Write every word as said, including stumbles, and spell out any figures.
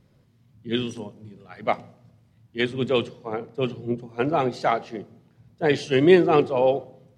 耶稣说：“你来吧。”耶稣就传就从船上下去，在水面上走，